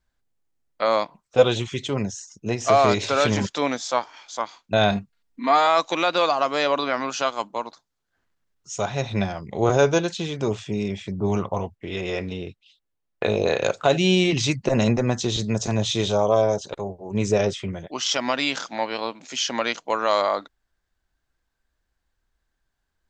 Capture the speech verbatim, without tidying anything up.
اه. ترجي في تونس ليس اه، في في التراجي في مصر. تونس، صح صح. آه. ما كلها دول عربية برضو بيعملوا شغب برضو. صحيح، نعم، وهذا لا تجده في في الدول الأوروبية يعني. آه، قليل جدا عندما تجد مثلا شجارات أو نزاعات في الملعب. والشماريخ ما بيغ- مفيش شماريخ بره.